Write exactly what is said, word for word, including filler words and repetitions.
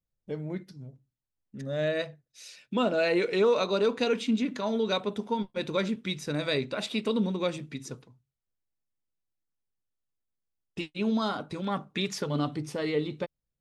É muito bom. É. Mano, é, eu, eu- agora eu quero te indicar um lugar pra tu comer. Tu gosta de pizza, né, velho? Acho que todo mundo gosta de pizza, pô. Tem uma, tem uma pizza, mano, uma pizzaria ali perto.